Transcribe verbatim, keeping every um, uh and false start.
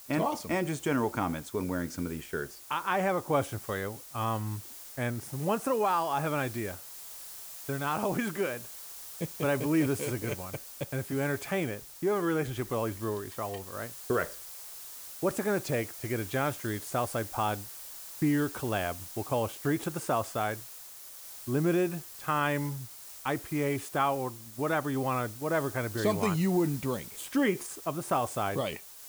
And, awesome. And just general comments when wearing some of these shirts. I, I have a question for you. Um, and once in a while, I have an idea. They're not always good, but I believe this is a good one. And if you entertain it, you have a relationship with all these breweries all over, right? Correct. What's it going to take to get a John Street Southside Pod beer collab? We'll call it Streets of the Southside. Limited time I P A, stout, or whatever you want to, whatever kind of beer Something you want. Something you wouldn't drink. Streets of the Southside. Right.